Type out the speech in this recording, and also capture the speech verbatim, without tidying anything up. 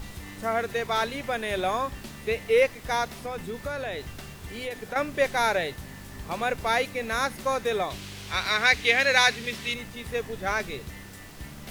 सहरदेवाली बनेलहुँ से एक कातसँ झुकल अछि। ई एकदम बेकार अछि। हमर पाइके नाश कऽ देलहुँ आ अहाँ केहन राजमिस्त्री छी से बुझा गेल।